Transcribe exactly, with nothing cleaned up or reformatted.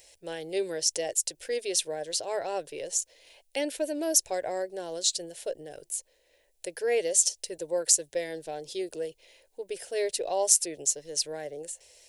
My numerous debts to previous writers are obvious, and for the most part are acknowledged in the footnotes. The greatest, to the works of Baron von Hughley, will be clear to all students of his writings.